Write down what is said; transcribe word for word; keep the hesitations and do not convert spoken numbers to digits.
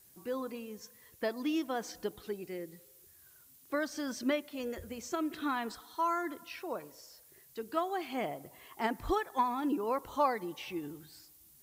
abilities that leave us depleted, versus making the sometimes hard choice to go ahead and put on your party shoes